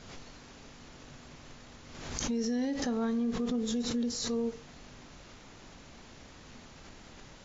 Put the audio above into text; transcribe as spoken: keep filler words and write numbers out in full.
Из-за этого они будут жить в лесу.